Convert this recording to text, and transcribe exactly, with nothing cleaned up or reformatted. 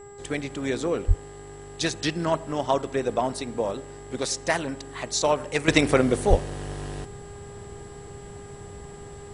twenty-two years old, just did not know how to play the bouncing ball because talent had solved everything for him before.